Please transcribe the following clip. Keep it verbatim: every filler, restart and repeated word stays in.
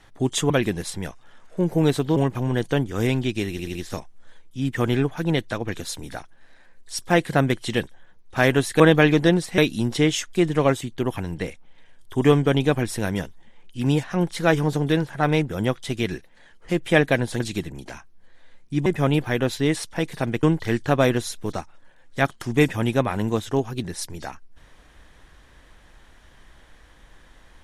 보츠가 발견됐으며 홍콩에서도 홍콩을 방문했던 여행객에게서 이 변이를 확인했다고 밝혔습니다. 스파이크 단백질은 바이러스가 이번에 발견된 새의 인체에 쉽게 들어갈 수 있도록 하는데 돌연 변이가 발생하면 이미 항체가 형성된 사람의 면역 체계를 회피할 가능성이 지게 됩니다. 이번 변이 바이러스의 스파이크 단백질은 델타 바이러스보다 약 두 배 변이가 많은 것으로 확인됐습니다.